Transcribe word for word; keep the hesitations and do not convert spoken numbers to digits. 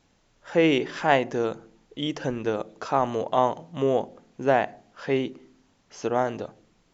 黑海德伊滕的卡姆昂莫在黑斯兰的